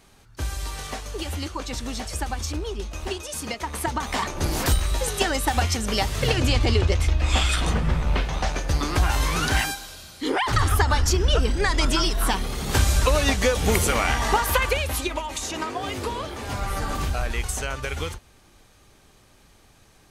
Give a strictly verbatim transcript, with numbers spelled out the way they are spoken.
Если хочешь выжить в собачьем мире, веди себя как собака. Сделай собачий взгляд. Люди это любят. А в собачьем мире надо делиться. Ольга Бузова. Посадить его в щеномойку. Александр Гуд.